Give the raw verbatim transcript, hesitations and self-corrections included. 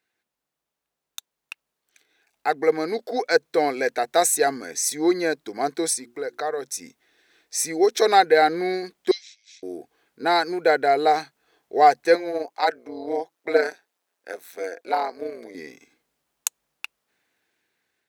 Agblemenuku etɔ̃ le tata sia me siwo nye tomatosi kple karɔti si wotsɔna ɖea nu to vovo na nuɖaɖa la woate ŋu aɖu wo kple eve la mumui.